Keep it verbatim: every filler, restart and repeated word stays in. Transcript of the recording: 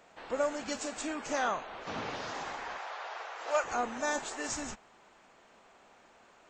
but only gets a two count. What a match this is.